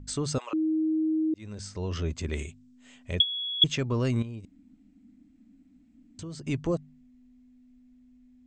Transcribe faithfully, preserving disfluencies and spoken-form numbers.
Иисусом один из служителей. Эта встреча была не Иисус и после